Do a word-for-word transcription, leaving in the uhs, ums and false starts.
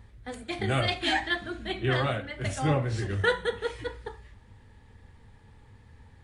I was gonna no. say, I don't think You're right. Mythical. It's not mythical.